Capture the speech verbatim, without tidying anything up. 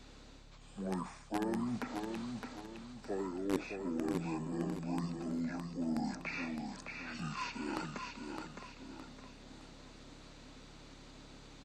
My friend, I also remember those words, he said.